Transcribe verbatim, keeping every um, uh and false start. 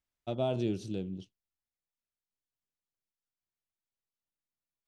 Haber de yürütülebilir.